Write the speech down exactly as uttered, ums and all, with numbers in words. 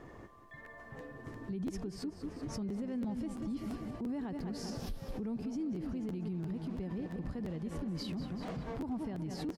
Les discos soupes sont des événements festifs, ouverts à tous, où l'on cuisine des fruits et légumes récupérés auprès de la distribution pour en faire des soupes